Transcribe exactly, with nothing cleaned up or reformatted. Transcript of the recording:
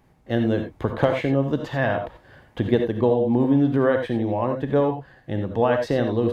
and the percussion of the tap to get the gold moving the direction you want it to go, and the black sand loose.